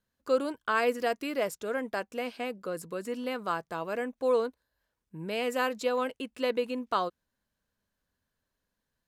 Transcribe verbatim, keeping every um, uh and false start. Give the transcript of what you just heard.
करून आयज रातीं रॅस्टॉरंटांतलें हें गजबजिल्लें वातावरण पळोवन मेजार जेवण इतले बेगीन पाव